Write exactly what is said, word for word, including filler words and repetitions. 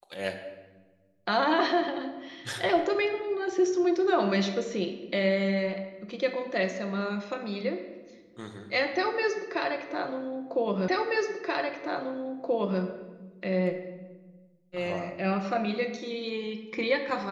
É. Ah, é, eu também não, não assisto muito não, mas tipo assim, é, o que que acontece? É uma família, Uhum. é até o mesmo cara que tá no Corra, até o mesmo cara que tá no Corra. É Aham. é uma família que cria